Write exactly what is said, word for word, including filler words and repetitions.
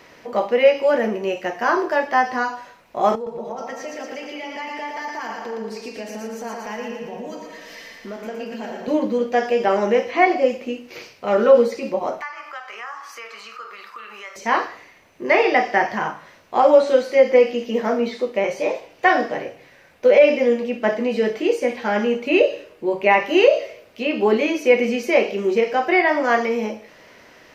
कपड़े को रंगने का काम करता था और वो बहुत अच्छे कपड़े की रंगाई करता था। तो उसकी प्रशंसा तारीफ बहुत मतलब कि दूर दूर तक के गांव में फैल गई थी और लोग उसकी बहुत तारीफ करते। यह सेठ जी को बिल्कुल भी अच्छा नहीं लगता था और वो सोचते थे कि, कि हम इसको कैसे तंग करें। तो एक दिन उनकी पत्नी जो थी सेठानी थी, वो क्या की कि बोली सेठ जी से कि मुझे कपड़े रंगवाने हैं।